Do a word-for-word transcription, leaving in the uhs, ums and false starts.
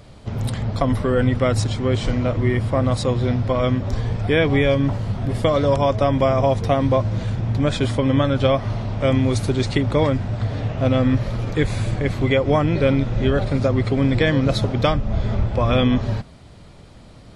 come through any bad situation that we find ourselves in. But um, yeah, we um, we felt a little hard done by at half time, but the message from the manager um, was to just keep going, and um, if if we get one, then he reckons that we can win the game, and that's what we've done. But um,